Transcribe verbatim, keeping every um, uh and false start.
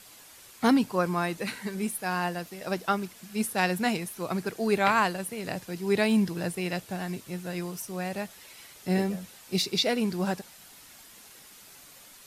Amikor majd visszaáll az élet, vagy amik visszaáll, ez nehéz szó, amikor újra áll az élet, vagy újra indul az élet, talán ez a jó szó erre, és, és elindulhat